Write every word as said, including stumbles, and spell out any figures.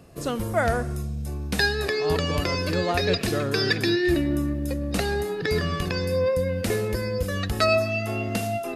some fur, I'm gonna feel like a jerk.